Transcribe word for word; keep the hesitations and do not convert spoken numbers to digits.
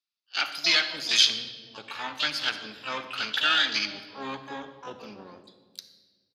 After the acquisition, the conference has been held concurrently with Oracle OpenWorld.